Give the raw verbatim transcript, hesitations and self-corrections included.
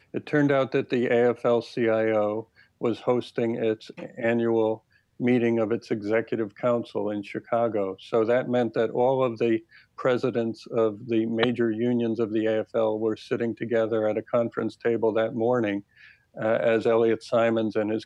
It turned out that the A F L C I O was hosting its annual meeting of its executive council in Chicago. So that meant that all of the presidents of the major unions of the A F L were sitting together at a conference table that morning uh, as Elliot Simons and his